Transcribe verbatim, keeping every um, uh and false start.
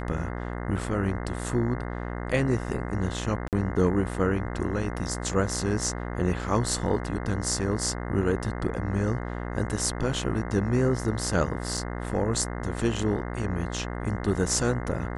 referring to food, anything in a shop window referring to ladies' dresses, any household utensils related to a meal, and especially the meals themselves, forced the visual image into the center